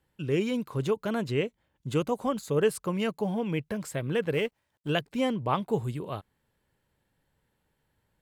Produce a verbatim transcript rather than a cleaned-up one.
ᱞᱟᱹᱭ ᱤᱧ ᱠᱷᱚᱡᱚᱜ ᱠᱟᱱᱟ ᱡᱮ ᱡᱚᱛᱚᱠᱷᱚᱱ ᱥᱚᱨᱮᱥ ᱠᱟᱹᱢᱤᱭᱟᱹ ᱠᱚᱦᱚᱸ ᱢᱤᱫᱴᱟᱝ ᱥᱮᱢᱞᱮᱫ ᱨᱮ ᱞᱟᱹᱠᱛᱤᱭᱟᱱ ᱵᱟᱝ ᱠᱚ ᱦᱩᱭᱩᱜᱼᱟ ᱾